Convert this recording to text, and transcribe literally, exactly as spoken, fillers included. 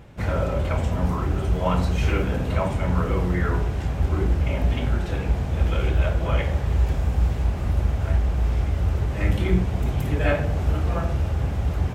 Uh, council member who was once, it should have been council member over here, Ruth Ann Pinkerton, that voted that way. Thank you. Did you get that?